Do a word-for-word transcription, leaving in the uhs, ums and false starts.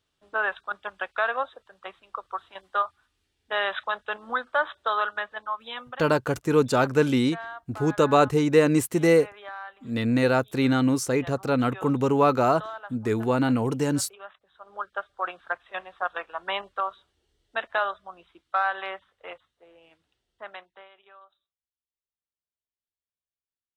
de descuento en recargos, setenta y cinco por ciento de descuento en multas todo el mes de noviembre. ಕಟ್ಟಡ ಕಟ್ತಿರೋ ಜಾಗದಲ್ಲಿ ಭೂತಬಾಧೆ ಇದೆ ಅನ್ನಿಸ್ತಿದೆ. ನಿನ್ನೆ ರಾತ್ರಿ ನಾನು ಸೈಟ್ ಹತ್ರ ನಡ್ಕೊಂಡ್ ಬರುವಾಗ ದೆವ್ವನ ನೋಡ್ದೆ ಅನ್ಸ್ತು. multas por infracciones a reglamentos, mercados municipales, este, cementerios.